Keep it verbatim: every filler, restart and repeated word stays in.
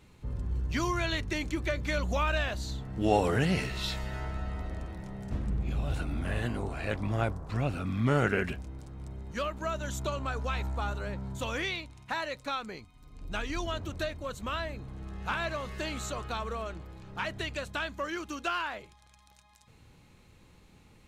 You really think you can kill Juarez? Juarez? You're the man who had my brother murdered. Your brother stole my wife, Padre, so he had it coming. Now you want to take what's mine? I don't think so, cabron. I think it's time for you to die!